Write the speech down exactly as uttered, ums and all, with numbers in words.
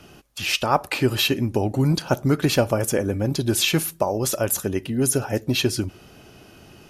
Die Stabkirche in Borgund hat möglicherweise Elemente des Schiffbaus als religiöse heidnische Symbole.